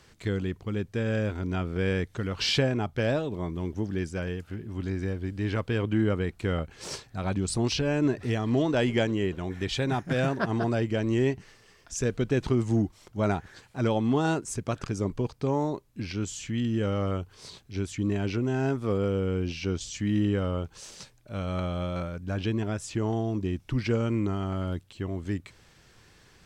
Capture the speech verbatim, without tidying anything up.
que les prolétaires n'avaient que leur chaîne à perdre. Donc vous, vous les avez, vous les avez déjà perdus avec euh, la radio sans chaîne et un monde à y gagner. Donc des chaînes à perdre, un monde à y gagner, c'est peut-être vous. Voilà. Alors moi, c'est pas très important. Je suis, euh, je suis né à Genève. Euh, je suis euh, euh, de la génération des tout jeunes euh, qui ont vécu